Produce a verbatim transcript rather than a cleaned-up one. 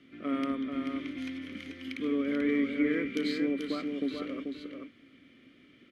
um, um, little area here. This little flap pulls it up.